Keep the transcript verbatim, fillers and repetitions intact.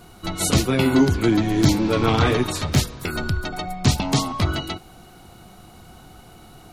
Something moved me in the night.